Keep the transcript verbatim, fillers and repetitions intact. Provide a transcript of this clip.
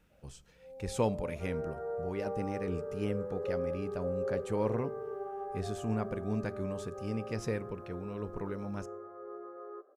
que son, por ejemplo, ¿voy a tener el tiempo que amerita un cachorro? Esa es una pregunta que uno se tiene que hacer, porque uno de los problemas más